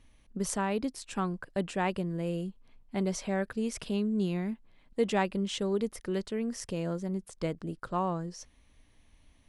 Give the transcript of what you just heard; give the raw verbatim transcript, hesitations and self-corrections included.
Beside its trunk a dragon lay, and as Heracles came near, the dragon showed its glittering scales and its deadly claws.